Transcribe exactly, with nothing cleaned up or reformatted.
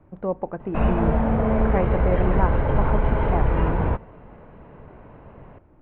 ตัวปกติดีใครจะไปรู้ล่ะว่าเขาคิดแบบนี้